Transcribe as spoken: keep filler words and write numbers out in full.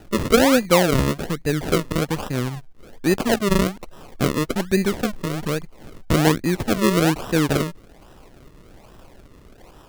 The story of Darwin had been so far the same. Each had lived, and each had been disappointed, and then each had remained stable.